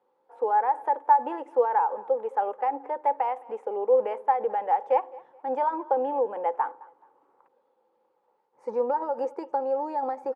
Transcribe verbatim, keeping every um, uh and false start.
suara serta bilik suara untuk disalurkan ke T P S di seluruh desa di Banda Aceh menjelang pemilu mendatang. Sejumlah logistik pemilu yang masih